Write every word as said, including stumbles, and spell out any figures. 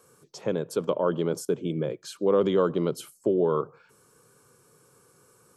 tenets of the arguments that he makes? What are the arguments for